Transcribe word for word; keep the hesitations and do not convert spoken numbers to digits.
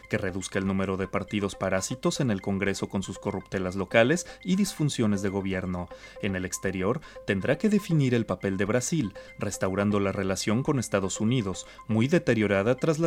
que reduzca el número de partidos parásitos en el Congreso con sus corruptelas locales y disfunciones de gobierno. En el exterior, tendrá que definir el papel de Brasil, restaurando la relación con Estados Unidos, muy deteriorada tras la